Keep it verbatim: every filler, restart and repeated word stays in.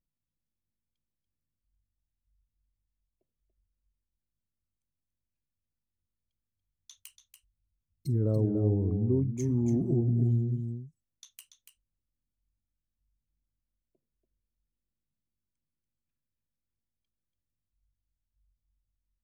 Ìràwọ̀ lójú omi.